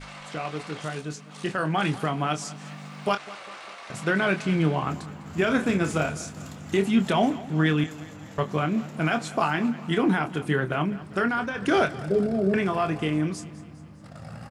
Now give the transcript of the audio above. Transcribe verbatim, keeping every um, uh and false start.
His job is to try to just get our money from us. But they're not a team you want. The other thing is this. If you don't really Brooklyn, and that's fine. You don't have to fear them. They're not that good. They're not winning a lot of games.